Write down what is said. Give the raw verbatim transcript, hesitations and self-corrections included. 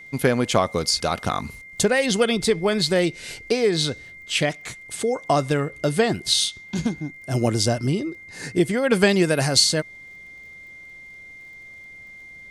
family chocolates dot com. Today's Winning Tip Wednesday is check for other events. And what does that mean? If you're at a venue that has several